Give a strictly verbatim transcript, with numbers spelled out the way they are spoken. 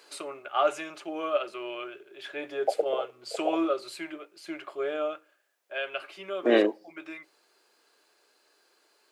so ein Asien-Tour, also ich rede jetzt von Seoul, also Süd- Südkorea, ähm, nach China will ich Mhm. auch unbedingt.